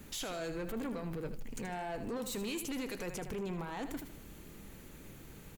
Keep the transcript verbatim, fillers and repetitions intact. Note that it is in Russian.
Хорошо, по-другому буду. В общем, есть люди, которые тебя принимают,